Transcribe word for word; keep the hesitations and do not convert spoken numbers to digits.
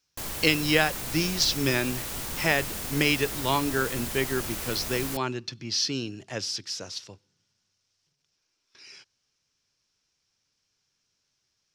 And yet these men had made it longer and bigger because they wanted to be seen as successful.